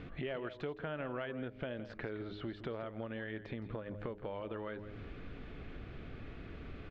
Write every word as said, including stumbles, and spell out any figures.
Yeah, we're still kind of riding the fence because we still have one area team playing football. Otherwise,